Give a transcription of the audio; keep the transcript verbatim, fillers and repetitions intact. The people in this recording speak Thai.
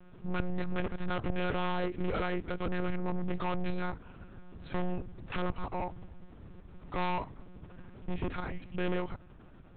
มันยังไม่พัฒนาเป็นอะไรหรืออะไรแต่ตอนนี้เราเห็นว่ามันเป็นก้อนเนื้อซึ่งถ้าเราผ่าออกก็มีสิทธิ์หายเร็วๆครับ